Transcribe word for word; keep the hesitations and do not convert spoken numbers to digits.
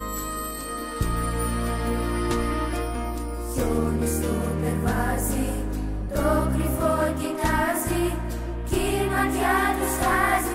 Сонце первази, то крифо китази, кинотеатр стази.